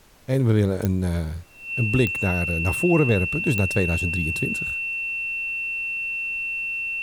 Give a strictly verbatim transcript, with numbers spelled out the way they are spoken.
En we willen een, uh, een blik naar, uh, naar voren werpen, dus naar tweeduizend drieëntwintig.